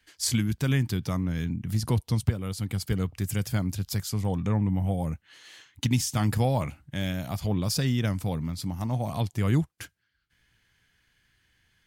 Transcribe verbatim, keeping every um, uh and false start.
slut eller inte, utan det finns gott om spelare som kan spela upp till trettiofem till trettiosex års ålder om de har gnistan kvar, eh, att hålla sig i den formen som han har, alltid har gjort.